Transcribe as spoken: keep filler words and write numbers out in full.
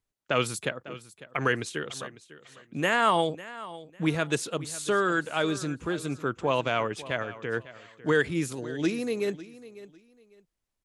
That was his character. That was his character. I'm Rey Mysterio's. I'm Rey Mysterio. Now, now we have this absurd, I was in prison for twelve hours character, where he's leaning in.